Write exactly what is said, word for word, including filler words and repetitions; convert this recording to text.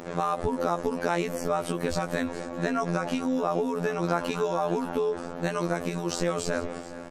Ba apurka apurka hitz batzuk esaten, denok dakigu agur, denok dakigu agurtu, denok dakigu zeo zer.